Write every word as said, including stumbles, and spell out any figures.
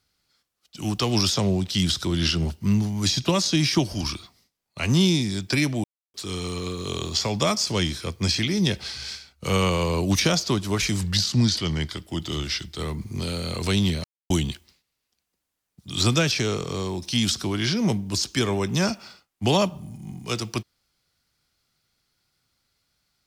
у того же самого киевского режима, ситуация еще хуже. Они требуют э, солдат своих, от населения, э, участвовать вообще в бессмысленной какой-то, значит, э, войне, войне. Задача э, киевского режима с первого дня была это